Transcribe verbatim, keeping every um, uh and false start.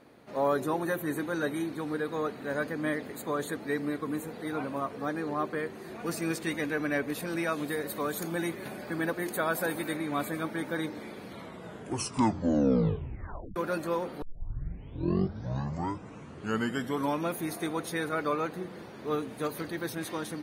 और जो मुझे फिजिबल लगी, जो मेरे को लगा कि मैं स्कॉलरशिप मेरे को मिल सकती है, तो मैंने वहाँ पे उस यूनिवर्सिटी के अंदर मैंने एडमिशन लिया, मुझे स्कॉलरशिप मिली। फिर मैंने अपनी चार साल की डिग्री वहाँ से कंप्लीट करी। उसके टोटल जो यानी कि जो नॉर्मल फीस थी वो छह हजार डॉलर थी, और जो फिफ्टी परसेंट स्कॉलरशिप